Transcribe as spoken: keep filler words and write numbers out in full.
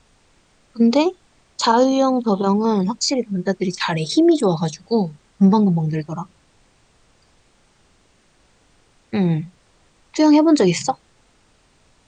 근데 자유형 접영은 확실히 남자들이 잘해. 힘이 좋아가지고 금방금방 늘더라. 응. 수영 해본 적 있어?